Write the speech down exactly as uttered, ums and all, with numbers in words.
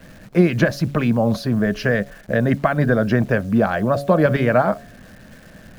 e Jesse Plemons invece eh, nei panni dell'agente F B I. Una storia vera